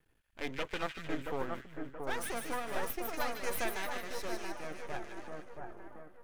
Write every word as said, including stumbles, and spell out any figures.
Ain't nothing I can do for you. First and foremost, people like this are not going to show you their back.